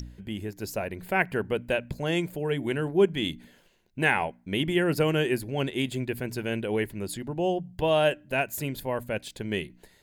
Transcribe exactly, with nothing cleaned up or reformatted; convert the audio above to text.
be his deciding factor, but that playing for a winner would be. Now, maybe Arizona is one aging defensive end away from the Super Bowl, but that seems far-fetched to me.